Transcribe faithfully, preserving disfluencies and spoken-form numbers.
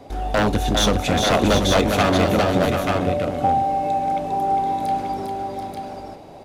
All different subjects at love light family dot com.